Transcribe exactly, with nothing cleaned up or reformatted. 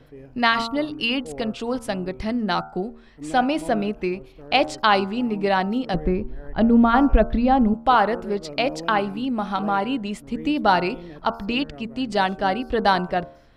National AIDS control ਸੰਗਠਨ NACO ਸਮੇਂ ਸਮੇਂ ਤੇ ਐਚ ਆਈ ਵੀ ਨਿਗਰਾਨੀ ਅਤੇ ਅਨੁਮਾਨ ਪ੍ਰਕਿਰਿਆ ਨੂੰ ਭਾਰਤ ਵਿੱਚ ਐਚ ਆਈ ਵੀ ਮਹਾਮਾਰੀ ਦੀ ਸਥਿਤੀ ਬਾਰੇ ਅਪਡੇਟ ਕੀਤੀ ਜਾਣਕਾਰੀ ਪ੍ਰਦਾਨ ਕਰਦਾ ਹੈ।